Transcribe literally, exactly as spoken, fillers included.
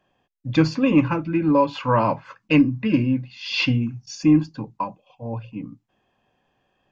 Jocelyn hardly loves Ralph; indeed, she seems to abhor him.